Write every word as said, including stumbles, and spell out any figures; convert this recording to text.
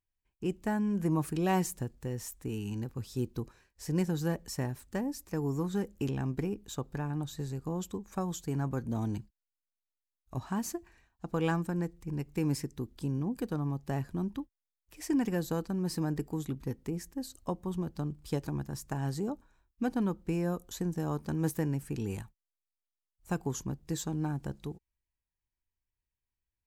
Ήταν δημοφιλέστατες στην εποχή του. Συνήθως δε σε αυτές τραγουδούσε η λαμπρή σοπράνο σύζυγός του Φαουστίνα Μπορντόνι. Ο Χάσε απολάμβανε την εκτίμηση του κοινού και των ομοτέχνων του και συνεργαζόταν με σημαντικούς λιμπρετίστες όπως με τον Πιέτρο Μεταστάζιο, με τον οποίο συνδεόταν με στενή φιλία. Θα ακούσουμε τη σονάτα του